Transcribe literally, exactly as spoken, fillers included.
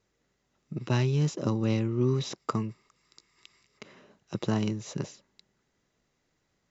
buyers away rules applies